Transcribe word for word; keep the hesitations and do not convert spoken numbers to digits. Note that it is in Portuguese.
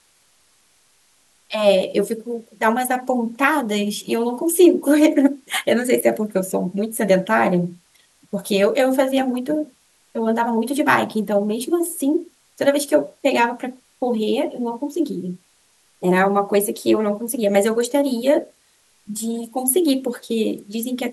É, eu fico, dá umas apontadas e eu não consigo correr. Eu não sei se é porque eu sou muito sedentária, porque eu, eu fazia muito, eu andava muito de bike, então mesmo assim, toda vez que eu pegava pra correr, eu não conseguia. Era uma coisa que eu não conseguia, mas eu gostaria de conseguir, porque dizem que